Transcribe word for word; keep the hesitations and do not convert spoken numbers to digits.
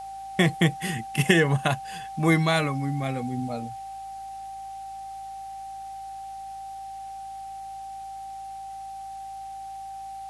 Qué va. Muy malo, muy malo, muy malo.